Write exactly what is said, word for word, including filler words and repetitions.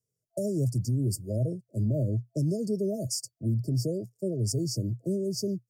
All you have to do is water and mow, and they'll do the rest. Weed control, fertilization, aeration,